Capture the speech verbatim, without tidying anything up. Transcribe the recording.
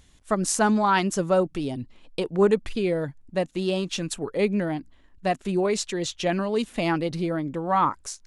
From some lines of Oppian, it would appear that the ancients were ignorant that the oyster is generally found adhering to rocks,